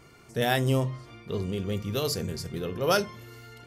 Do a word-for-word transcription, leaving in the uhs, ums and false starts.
este año dos mil veintidós en el servidor global.